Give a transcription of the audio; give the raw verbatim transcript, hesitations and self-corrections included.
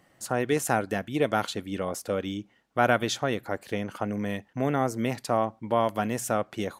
صاحب سردبیر بخش ویراستاری و روش‌های کاکرین خانم موناز مهتا با ونسا پیخ